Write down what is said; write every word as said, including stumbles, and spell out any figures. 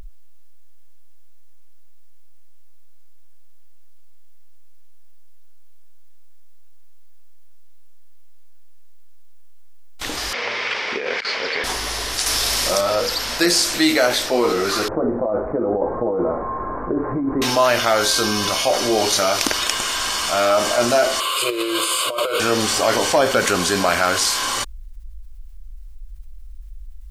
Uh, this V-gas boiler is a twenty-five kilowatt boiler. It's heating my house and hot water, um, and that is my bedrooms. I've got five bedrooms in my house.